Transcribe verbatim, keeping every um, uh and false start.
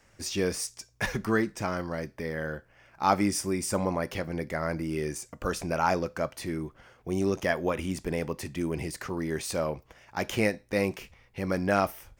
It's just a great time right there. Obviously, someone like Kevin Negandhi is a person that I look up to when you look at what he's been able to do in his career. So I can't thank him enough